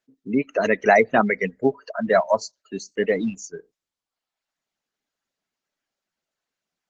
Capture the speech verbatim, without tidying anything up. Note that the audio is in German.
liegt an der gleichnamigen Bucht an der Ostküste der Insel.